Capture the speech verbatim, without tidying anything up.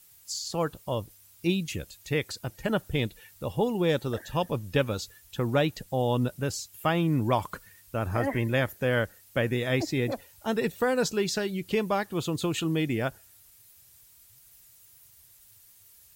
sort of idiot takes a tin of paint the whole way to the top of Divis to write on this fine rock that has been left there by the Ice Age? And in fairness, Lisa, you came back to us on social media.